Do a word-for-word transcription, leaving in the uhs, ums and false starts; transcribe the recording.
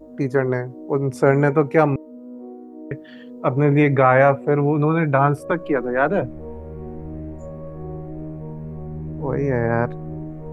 Teacher ने, उन sir ने तो क्या अपने लिए गाया, फिर वो उन्होंने डांस तक किया था, याद है? वही है यार।